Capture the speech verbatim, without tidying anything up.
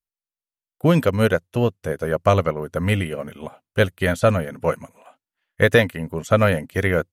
Kuinka myydä tuotteita ja palveluita miljoonilla pelkkien sanojen voimalla, etenkin kun sanojen kirjoittaa